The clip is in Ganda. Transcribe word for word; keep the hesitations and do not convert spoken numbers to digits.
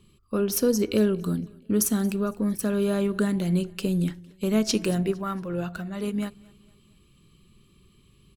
Olusozi Elgon lusangibwa ku nsalo ya Uganda ne Kenya era kigambibwa mbu lwakamala emyaka